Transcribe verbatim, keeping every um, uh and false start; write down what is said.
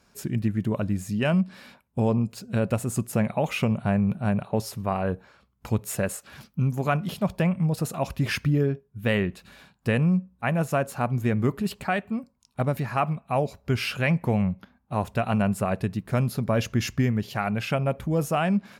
zu individualisieren. Und äh, das ist sozusagen auch schon ein, ein Auswahlprozess. Woran ich noch denken muss, ist auch die Spielwelt. Denn einerseits haben wir Möglichkeiten, aber wir haben auch Beschränkungen auf der anderen Seite. Die können zum Beispiel spielmechanischer Natur sein.